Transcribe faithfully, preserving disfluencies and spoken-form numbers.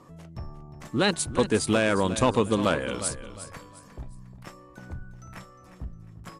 Let's put this layer on top of the layers.